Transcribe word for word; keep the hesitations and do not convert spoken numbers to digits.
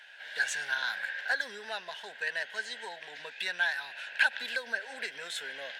ပြန်စဉ်းစားရမယ်အဲ့လိုမျိုးမှမဟုတ်ဘဲနဲ့ဖွဲ့စည်းပုံကိုမပြင်နိုင်အောင်ထပ်ပြီးလုပ်မဲ့ဥပဒေမျိုးဆိုရင်တော့